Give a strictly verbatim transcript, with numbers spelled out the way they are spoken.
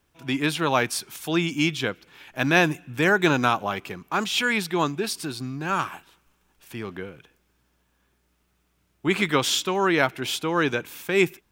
the Israelites flee Egypt, and then they're going to not like him. I'm sure he's going, this does not feel good. We could go story after story that faith